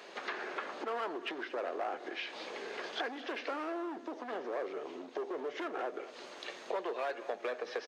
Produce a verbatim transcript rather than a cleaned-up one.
Não há motivos para alarmes. A Anitta está um pouco nervosa, um pouco emocionada. Quando o rádio completa sessenta